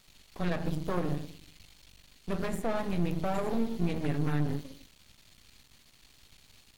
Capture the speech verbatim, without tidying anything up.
con la pistola. No pensaba ni en mi padre ni en mi hermana.